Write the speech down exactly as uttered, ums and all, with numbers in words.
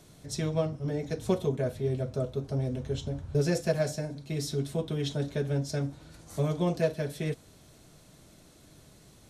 amelyeket fotográfiailag tartottam érdekesnek. De az Eszterházán készült fotó is nagy kedvencem, ahol Gonterheld férfi